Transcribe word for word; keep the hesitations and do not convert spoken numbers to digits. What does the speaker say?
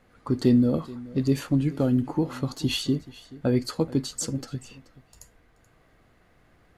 Côté nord est défendu par une cour fortifiée avec trois petites entrées.